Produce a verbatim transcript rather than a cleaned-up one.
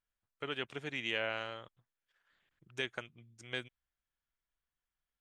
Pero yo preferiría de, can- me-